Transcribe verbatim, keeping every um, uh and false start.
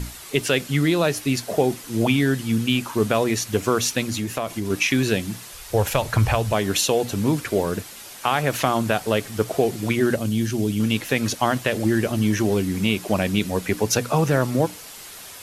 it's like you realize these, quote, weird, unique, rebellious, diverse things you thought you were choosing or felt compelled by your soul to move toward. I have found that, like, the, quote, weird, unusual, unique things aren't that weird, unusual, or unique when I meet more people. It's like, oh, there are more